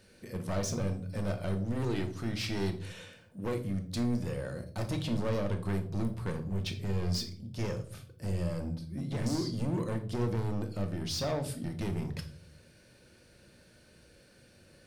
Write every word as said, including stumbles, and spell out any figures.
advice, and, and I really appreciate what you do there. I think you lay out a great blueprint, which is give. And yes. you, you are giving of yourself, you're giving